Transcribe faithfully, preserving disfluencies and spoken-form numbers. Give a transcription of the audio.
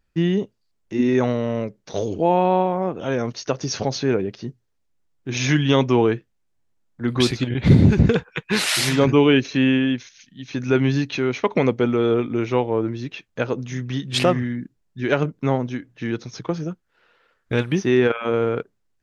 Et, et en trois, allez, un petit artiste français, là, y a qui? Julien Doré, le C'est qui GOAT. lui? Julien Doré, il fait, il f- il fait de la musique, euh, je sais pas comment on appelle euh, le, genre euh, de musique. R, du bi, Slam? du, du R, non, du, du, attends, c'est quoi, c'est ça? R and B? C'est, euh,